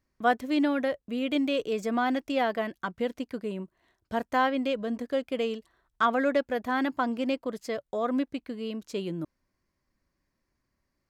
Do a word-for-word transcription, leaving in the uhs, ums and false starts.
വധുവിനോട് വീടിന്റെ യജമാനത്തിയാകാൻ അഭ്യർത്ഥിക്കുകയും ഭർത്താവിന്റെ ബന്ധുക്കൾക്കിടയിൽ അവളുടെ പ്രധാന പങ്കിനെക്കുറിച്ച് ഓർമ്മിപ്പിക്കുകയും ചെയ്യുന്നു.